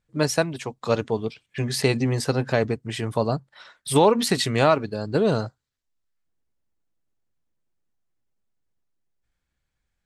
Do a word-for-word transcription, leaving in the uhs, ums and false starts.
Kaybetmesem de çok garip olur. Çünkü sevdiğim insanı kaybetmişim falan. Zor bir seçim ya harbiden değil mi?